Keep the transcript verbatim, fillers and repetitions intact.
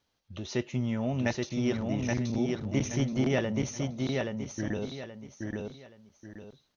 De cette union naquirent des jumeaux décédés à la décédée à la naissance. Le, le, le,